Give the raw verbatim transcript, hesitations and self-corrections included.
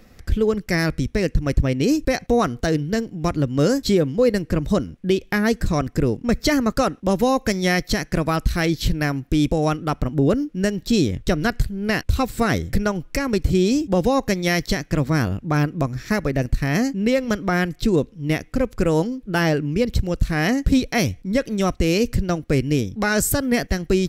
ខ្លួនកាលពីពេលថ្មីថ្មីនេះពាក់ព័ន្ធទៅនឹងបទល្មើសជាមួយនឹងក្រុមហ៊ុន ឌី ไอ Con Group ម្ចាស់មកុដបវរកញ្ញាចក្រវាលថៃឆ្នាំពីរពាន់ដប់ប្រាំបួននិងជាចំណាត់ថ្នាក់ Top ห้า ក្នុងកម្មវិធីបវរកញ្ញាចក្រវាលបានបង្ហើបឲ្យដឹងថានាងមិនបានជួបអ្នកគ្រប់គ្រងដែលមានឈ្មោះថា พี เอส ញឹកញាប់ទេក្នុងពេលនេះបើសិនអ្នកទាំងពីរ